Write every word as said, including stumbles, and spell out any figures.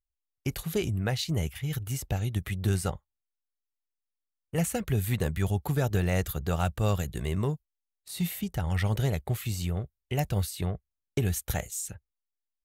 et trouvait une machine à écrire disparue depuis deux ans. La simple vue d'un bureau couvert de lettres, de rapports et de mémos suffit à engendrer la confusion, l'attention et le stress.